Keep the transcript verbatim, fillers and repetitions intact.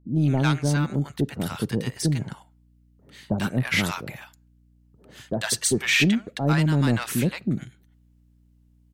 langsam und betrachtete es genau. Dann erschrak er. Das ist bestimmt einer meiner Flecken.